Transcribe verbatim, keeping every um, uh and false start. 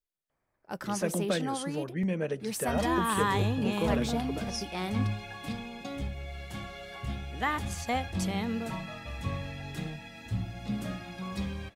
A conversational read? You're sending a collection at the end? That's September.